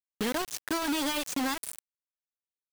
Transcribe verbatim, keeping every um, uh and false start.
よろしくお願いします。